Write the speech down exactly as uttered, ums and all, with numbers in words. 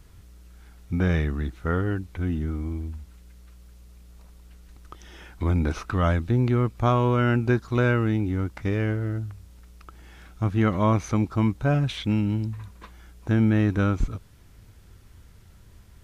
they referred to you. When describing your power and declaring your care, of your awesome compassion, they made us